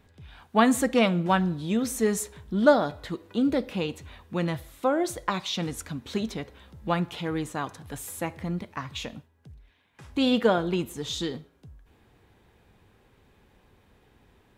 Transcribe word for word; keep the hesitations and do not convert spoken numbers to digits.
Once again, one uses le to indicate when a first action is completed, one carries out the second action. 第一个例子是